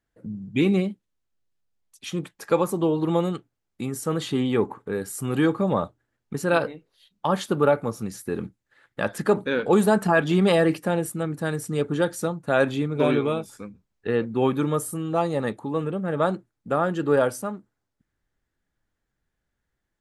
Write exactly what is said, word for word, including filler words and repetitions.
Beni şimdi tıka basa doldurmanın insanı şeyi yok, e, sınırı yok ama Hı mesela hı. aç da bırakmasın isterim. Ya tıka o Evet. yüzden tercihimi eğer iki tanesinden bir tanesini yapacaksam tercihimi galiba Doyurmasın. e, doydurmasından yana kullanırım. Hani ben daha önce doyarsam